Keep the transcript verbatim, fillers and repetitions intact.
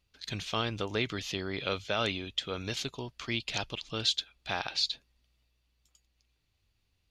confine the labor theory of value to a mythical pre-capitalist past.